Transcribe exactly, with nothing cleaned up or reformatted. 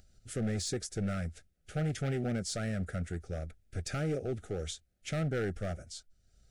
From May sixth to ninth, twenty twenty-one at Siam Country Club, Pattaya Old Course, Chonburi Province.